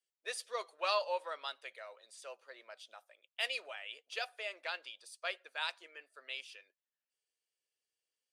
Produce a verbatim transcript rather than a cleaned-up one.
This broke well over a month ago and still pretty much nothing. Anyway, Jeff Van Gundy, despite the vacuum information,